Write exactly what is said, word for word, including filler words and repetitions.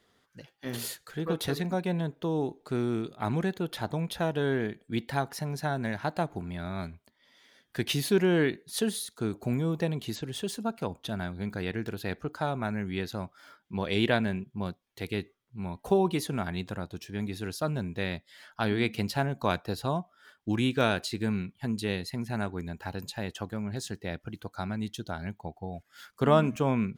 네. 예. 그리고 제 그렇다면 생각에는 또 그 아무래도 자동차를 위탁 생산을 하다 보면 그 기술을 쓸 수 그 공유되는 기술을 쓸 수밖에 없잖아요. 그러니까 예를 들어서 애플카만을 위해서 뭐 A라는 뭐 되게 뭐 코어 기술은 아니더라도 주변 기술을 썼는데 아 요게 음. 괜찮을 것 같아서 우리가 지금 현재 생산하고 있는 다른 차에 적용을 했을 때 애플이 또 가만히 있지도 않을 거고 그런 음. 좀